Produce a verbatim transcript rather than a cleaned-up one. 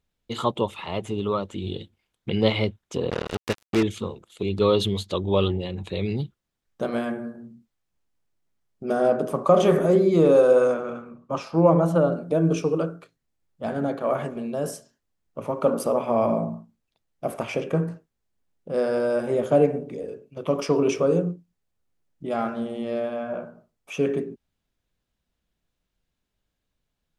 دي خطوة في حياتي دلوقتي من ناحية تفكير في في الجواز مستقبلا، يعني فاهمني. تمام. ما بتفكرش في أي آه، مشروع مثلا جنب شغلك؟ يعني أنا كواحد من الناس بفكر بصراحة أفتح شركة. آه، هي خارج نطاق شغل شوية، يعني آه، في شركة